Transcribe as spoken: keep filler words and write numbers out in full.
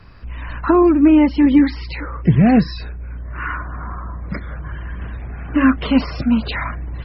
Hold me as you used to. Yes. Now kiss me, John.